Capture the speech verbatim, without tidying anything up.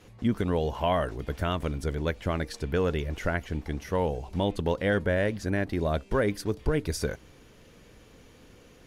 You can roll hard with the confidence of electronic stability and traction control, multiple airbags, and anti-lock brakes with Brake Assist.